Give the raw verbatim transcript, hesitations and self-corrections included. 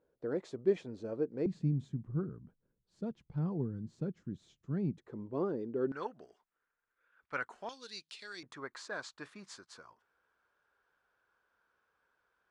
Their exhibitions of it may seem superb. Such power and such restraint combined are noble. But a quality carried to excess defeats itself.